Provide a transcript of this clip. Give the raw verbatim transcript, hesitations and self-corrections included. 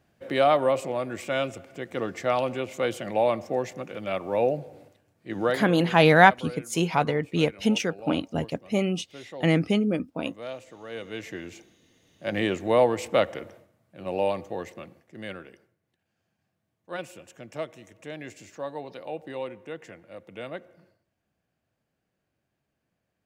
F B I, Russell understands the particular challenges facing law enforcement in that role. Coming higher up, you could see how there would be a pincher point, like a pinch, an impingement point. A vast array of issues, and he is well respected in the law enforcement community. For instance, Kentucky continues to struggle with the opioid addiction epidemic.